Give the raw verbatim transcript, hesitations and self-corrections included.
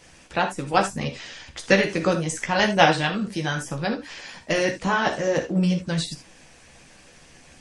pracy własnej cztery tygodnie z kalendarzem finansowym, ta umiejętność